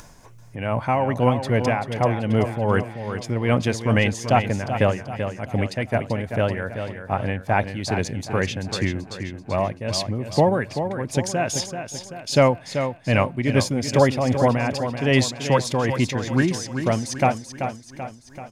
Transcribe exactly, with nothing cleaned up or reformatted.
You know, how are we going to adapt? How are we going to move forward so that we don't just remain stuck in that failure? How can we take that point of failure uh, and in fact use it as inspiration to, to well, I guess, move forward toward success? So, you know, we do this in the storytelling format. Today's short story features Reese from Scott.